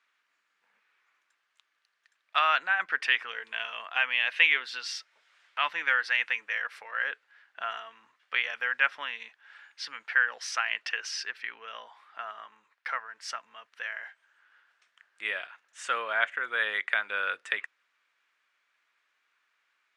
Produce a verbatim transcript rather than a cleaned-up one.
Uh, not in particular, no. I mean, I think it was just, I don't think there was anything there for it. Um, but yeah, there were definitely some Imperial scientists, if you will, um, covering something up there. Yeah, so after they kind of take